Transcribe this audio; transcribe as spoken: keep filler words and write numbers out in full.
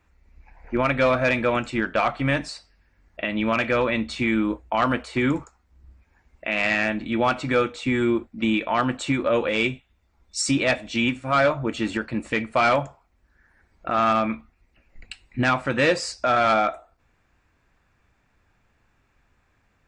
you want to go ahead and go into your documents, and you want to go into ARMA two, and you want to go to the ARMA two O A C F G file, which is your config file. Um, now for this, uh,